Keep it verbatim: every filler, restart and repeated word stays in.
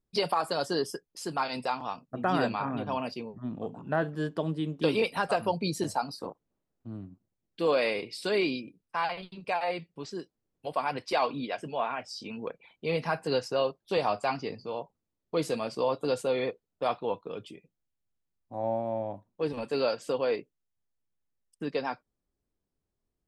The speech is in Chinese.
件发生的是是是麻原彰晃，你记得吗？你有看过那个新闻？嗯，我那是东京地，对，因为他在封闭式场所，嗯，对，所以他应该不是模仿他的教义啊，是模仿他的行为，因为他这个时候最好彰显说，为什么说这个社会都要跟我隔绝？哦，为什么这个社会是跟他